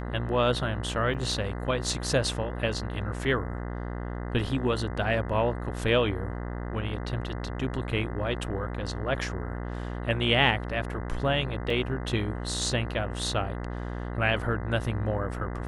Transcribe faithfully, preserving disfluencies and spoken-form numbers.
and was, I am sorry to say, quite successful as an interferer, but he was a diabolical failure when he attempted to duplicate White's work as a lecturer, and the act, after playing a date or two, sank out of sight, and I have heard nothing more of her